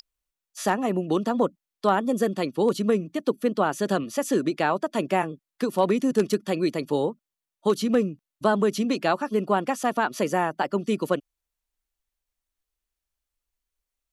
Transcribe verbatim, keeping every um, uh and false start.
Sáng ngày bốn tháng một, Tòa án Nhân dân Thành phố Hồ Chí Minh tiếp tục phiên tòa sơ thẩm xét xử bị cáo Tất Thành Cang, cựu Phó Bí thư Thường trực Thành ủy Thành phố Hồ Chí Minh và mười chín bị cáo khác liên quan các sai phạm xảy ra tại Công ty Cổ phần